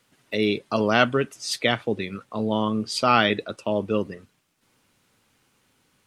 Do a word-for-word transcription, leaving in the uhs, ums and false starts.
A elaborate scaffolding alongside a tall building.